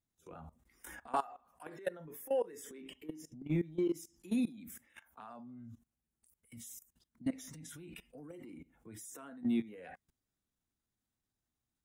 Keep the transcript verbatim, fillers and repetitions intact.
as well. Uh, idea number four this week is New Year's Eve. Um, it's next next week already. We're starting a new year.